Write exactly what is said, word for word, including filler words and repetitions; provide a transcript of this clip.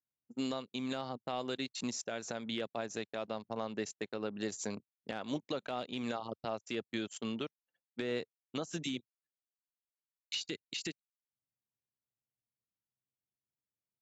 azından imla hataları için istersen bir yapay zekadan falan destek alabilirsin. Yani mutlaka imla hatası yapıyorsundur ve nasıl diyeyim, işte işte